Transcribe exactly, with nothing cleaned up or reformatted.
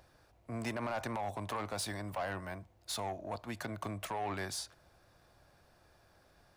Hindi naman natin makokontrol kasi yung environment. So what we can control is